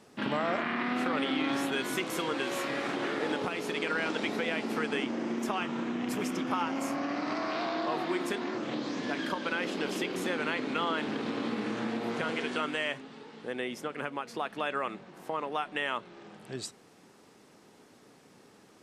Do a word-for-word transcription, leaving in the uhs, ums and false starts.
Kamara trying to use the six cylinders in the pacer to get around the big V eight through the tight, twisty parts of Winton. That combination of six, seven, eight, and nine. Can't get it done there, then he's not going to have much luck later on. Final lap now. He's